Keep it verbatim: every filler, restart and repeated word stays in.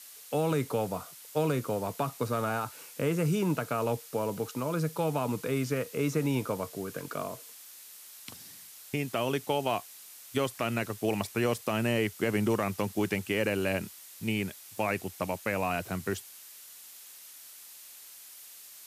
oli kova, oli kova, pakko sanoa. Ja ei se hintakaan loppujen lopuksi, no oli se kova, mutta ei se, ei se niin kova kuitenkaan ole. Hinta oli kova jostain näkökulmasta, jostain ei. Kevin Durant on kuitenkin edelleen niin vaikuttava pelaaja, että hän pystyy